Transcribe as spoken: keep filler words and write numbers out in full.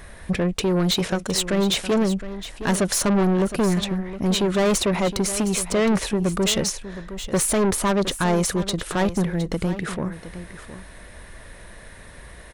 her too when she felt the strange feeling, as of someone looking at her, and she raised her head to see, staring through the bushes, the same savage eyes which had frightened her the day before.